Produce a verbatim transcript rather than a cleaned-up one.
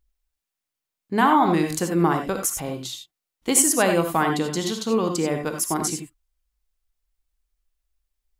Now I'll move to the My Books page. This is where you'll find your digital audiobooks once you've